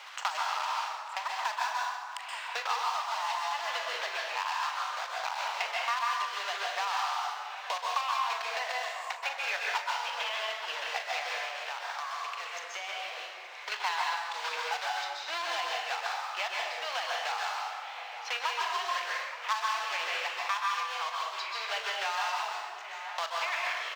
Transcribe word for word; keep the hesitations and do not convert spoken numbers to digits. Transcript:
twice for her cover. We've also had Henry the Blue Like Your Cat on our website, and Kathy the Blue Like Your Dog. Well, Paul, get this. I think we are upping the ante here at Dairy Lady dot com because today we have stories of a two-legged dog. Yes, a two-legged dog. So you might be wondering, how do you raise a happy and healthy two-legged dog? Well, apparently,